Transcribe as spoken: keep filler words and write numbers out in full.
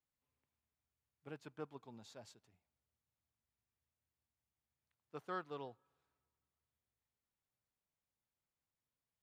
But it's a biblical necessity. The third little